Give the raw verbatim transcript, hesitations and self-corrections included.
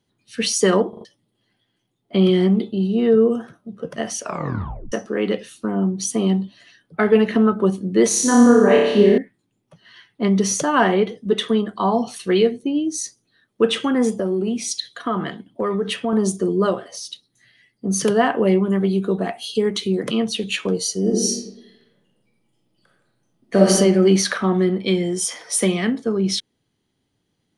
for silt. And you, we'll put S R, separate it from sand, are going to come up with this number right here and decide between all three of these which one is the least common or which one is the lowest. And so that way, whenever you go back here to your answer choices, they'll say the least common is sand, the least